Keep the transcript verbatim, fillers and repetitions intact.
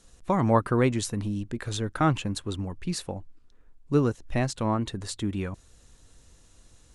Far more courageous than he, because her conscience was more peaceful, Lilith passed on to the studio.